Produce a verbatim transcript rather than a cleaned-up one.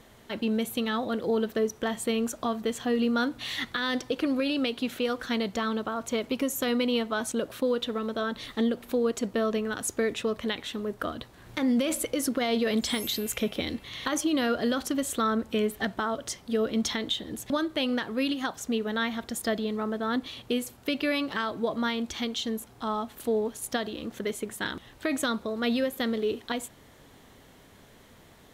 might be missing out on all of those blessings of this holy month, and it can really make you feel kind of down about it, because so many of us look forward to Ramadan and look forward to building that spiritual connection with God. And this is where your intentions kick in. As you know, a lot of Islam is about your intentions. One thing that really helps me when I have to study in Ramadan is figuring out what my intentions are for studying for this exam. For example, my U S M L E, I